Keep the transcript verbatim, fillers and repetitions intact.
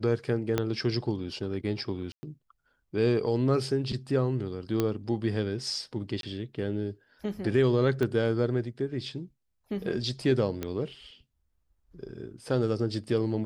derken genelde çocuk oluyorsun ya da genç oluyorsun. Ve onlar seni ciddiye almıyorlar. Diyorlar bu bir heves, bu geçecek. Yani Hı hı. birey olarak da değer vermedikleri için Hı hı. e, ciddiye de almıyorlar. E, sen de zaten ciddiye alınmamış